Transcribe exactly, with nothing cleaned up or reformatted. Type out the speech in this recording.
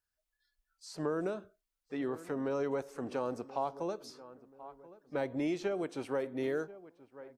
Smyrna, that you were familiar with from John's Apocalypse. Magnesia, which is right near